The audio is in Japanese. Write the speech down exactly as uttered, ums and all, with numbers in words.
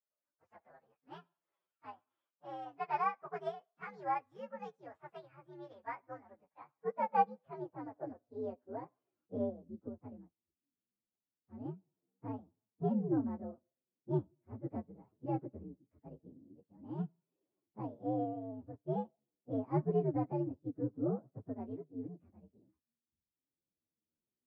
一通りですね。はい。えー、だから、ここで神はじゅうぶのいちを捧げ始めればどうなるんですか？再び神様との契約は、えー、履行されます。あれ？はい。天の窓、ね、数々が開くというふうに書かれているんですよね。はい。えー、そして、えー、溢れるばかりの祝福を注がれるというふうに書かれています。